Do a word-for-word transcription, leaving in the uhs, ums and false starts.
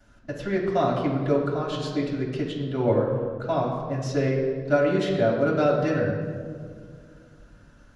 At three o'clock he would go cautiously to the kitchen door, cough, and say, "Daryushka, what about dinner?"